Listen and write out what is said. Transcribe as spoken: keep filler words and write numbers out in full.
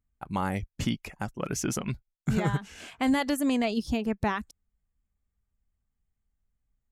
at my peak athleticism. Yeah. And that doesn't mean that you can't get back